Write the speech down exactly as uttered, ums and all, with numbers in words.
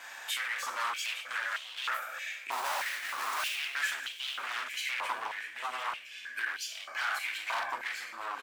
There's pastors and optimism,